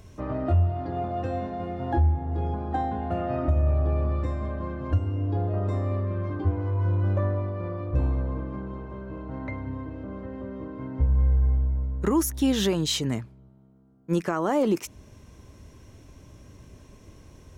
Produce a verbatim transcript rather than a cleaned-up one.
Русские женщины. Николай Алексеевич.